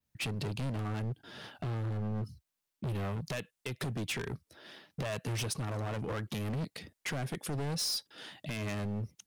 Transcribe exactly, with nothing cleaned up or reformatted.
and dig in on, um, you know, that it could be true that there's just not a lot of organic traffic for this, and